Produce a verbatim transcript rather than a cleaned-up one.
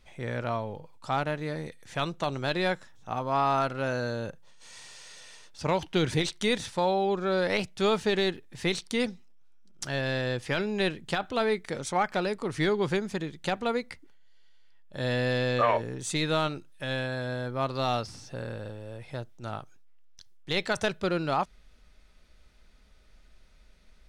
hér á, hvar er ég? Fjandanum er ég. Það var uh, Þróttur Fylkir, fór uh, eitt tvö fyrir Fylki. Uh, Fjölnir Keflavík, svaka leikur, fjögur fimm fyrir Keflavík. Uh, síðan uh, var það uh, hérna Blikastelpur unnu af